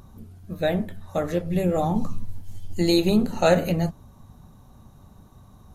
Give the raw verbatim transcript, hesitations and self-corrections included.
went horribly wrong, leaving her in a